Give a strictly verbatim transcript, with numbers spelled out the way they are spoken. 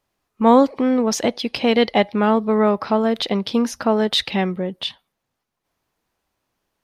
Moulton was educated at Marlborough College and King's College, Cambridge.